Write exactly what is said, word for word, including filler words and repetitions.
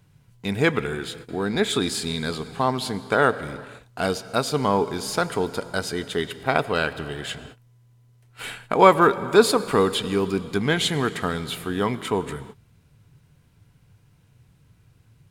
Inhibitors were initially seen as a promising therapy as S M O is central to S H H pathway activation. However, this approach yielded diminishing returns for young children.